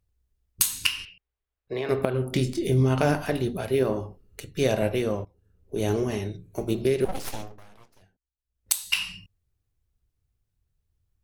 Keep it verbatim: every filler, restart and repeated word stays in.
Aneno palo tich I maka alip aryo ki pyera aryo wi angwen obibedo